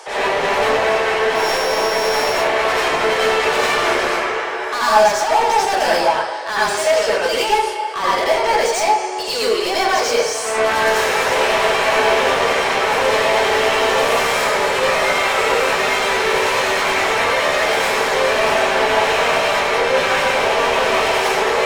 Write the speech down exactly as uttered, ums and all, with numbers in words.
A les portes de Troia, amb Sergio Rodríguez, Albert Perecher i Oliver Bagés.